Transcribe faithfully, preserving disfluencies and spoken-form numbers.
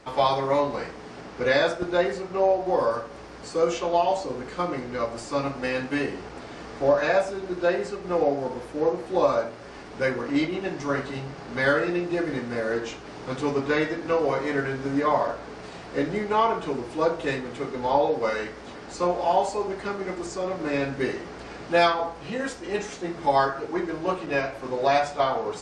Father only. But as the days of Noah were, so shall also the coming of the Son of Man be. For as in the days of Noah were before the flood, they were eating and drinking, marrying and giving in marriage, until the day that Noah entered into the ark, and knew not until the flood came and took them all away, so also the coming of the Son of Man be. Now, here's the interesting part that we've been looking at for the last hour or so.